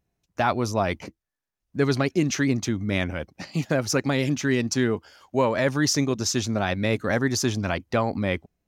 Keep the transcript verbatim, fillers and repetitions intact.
that was like, that was my entry into manhood. That was like my entry into, whoa, every single decision that I make or every decision that I don't make,